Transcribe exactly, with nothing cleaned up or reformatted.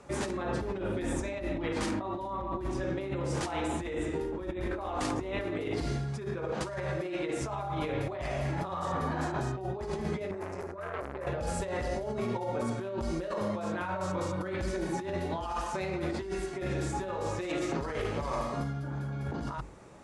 And my tuna fish sandwich along with tomato slices, but it caused damage to the bread, made it soggy and wet. Uh, but when you get into work, get upset only over spilled milk, but not over grapes and Ziploc sandwiches, cause it still tastes great. Uh.